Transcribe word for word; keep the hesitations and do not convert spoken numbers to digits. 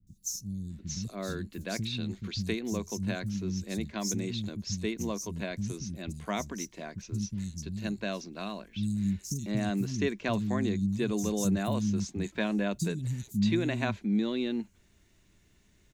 are deduction for state and local taxes, any combination of state and local taxes and property taxes, to ten thousand dollars. And the state of California did a little analysis, and they found out that two and a half million